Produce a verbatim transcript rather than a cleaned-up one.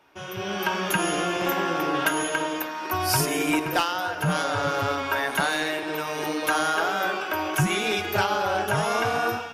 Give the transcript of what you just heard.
Sita